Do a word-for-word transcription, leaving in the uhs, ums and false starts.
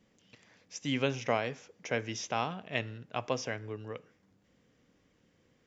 Stevens Drive Trevista and Upper Serangoon Road